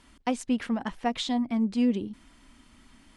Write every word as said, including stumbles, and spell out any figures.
I speak from affection and duty.